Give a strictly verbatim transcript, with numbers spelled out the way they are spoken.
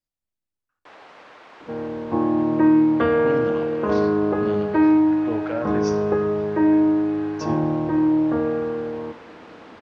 vocales. Sí.